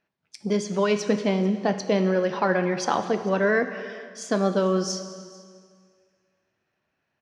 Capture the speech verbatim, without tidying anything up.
this voice within that's been really hard on yourself? Like, what are some of those